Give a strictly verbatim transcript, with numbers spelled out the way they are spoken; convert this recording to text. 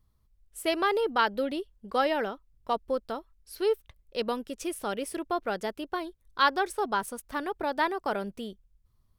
ସେମାନେ ବାଦୁଡ଼ି, ଗୟଳ, କପୋତ, ସ୍ୱିଫ୍ଟ ଏବଂ କିଛି ସରୀସୃପ ପ୍ରଜାତି ପାଇଁ ଆଦର୍ଶ ବାସସ୍ଥାନ ପ୍ରଦାନ କରନ୍ତି ।